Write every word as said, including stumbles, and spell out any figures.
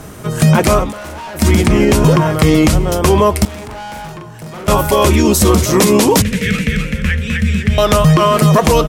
I got my renewed. Woman, love for you so true. Oh no, oh no,